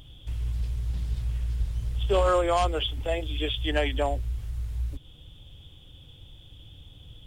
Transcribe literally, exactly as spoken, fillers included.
Still early on, there's some things you just, you know, you don't